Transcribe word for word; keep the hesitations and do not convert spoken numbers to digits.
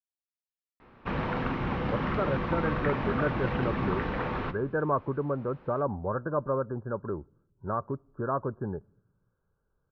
కొత్త రెస్టారెంట్లో డిన్నర్ చేస్తున్నప్పుడు వెయిటర్ మా కుటుంబంతో చాలా మొరటుగా ప్రవర్తించినప్పుడు నాకు చిరాకొచ్చింది.